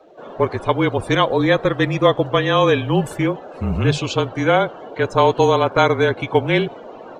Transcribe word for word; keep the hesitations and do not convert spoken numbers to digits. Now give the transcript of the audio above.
porque está muy emocionado. Hoy ha venido acompañado del nuncio uh-huh. de su santidad, que ha estado toda la tarde aquí con él,